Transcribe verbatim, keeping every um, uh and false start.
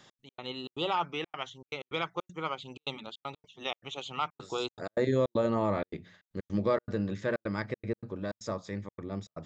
يعني اللي بيلعب بيلعب عشان جامد، بيلعب كويس بيلعب عشان جامد، عشان هو جامد في اللعب مش عشان معاه كويس. ايوه الله ينور عليك. مش مجرد ان الفرقه اللي معاك كده كده كلها تسعة وتسعين فكلها مساعده.